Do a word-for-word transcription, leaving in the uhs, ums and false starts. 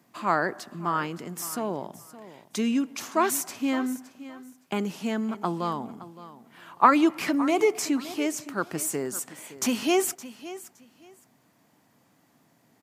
heart, mind, and soul? Do you trust him and him alone? Are you committed to his purposes, to his